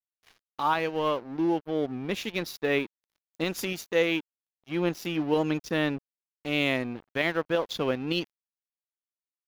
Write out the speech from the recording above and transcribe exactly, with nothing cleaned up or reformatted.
Iowa, Louisville, Michigan State, N C State, U N C, Wilmington, and Vanderbilt. So a neat